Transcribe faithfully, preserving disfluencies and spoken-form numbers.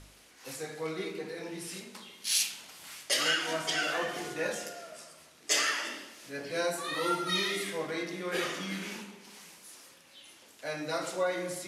as a colleague at M D C, when I was in the outreach desk, the desk wrote news for radio and T V, and that's why you see